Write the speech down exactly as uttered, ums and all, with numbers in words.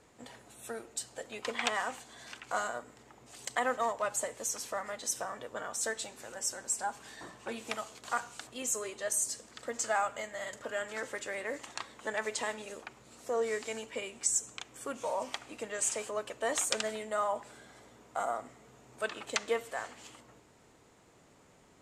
fruit that you can have. Um, I don't know what website this is from. I just found it when I was searching for this sort of stuff. But you can uh, easily just print it out and then put it on your refrigerator. Then every time you fill your guinea pig's food bowl, you can just take a look at this, and then you know um, what you can give them.